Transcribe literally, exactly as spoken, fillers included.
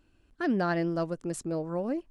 I'm not in love with Miss Milroy.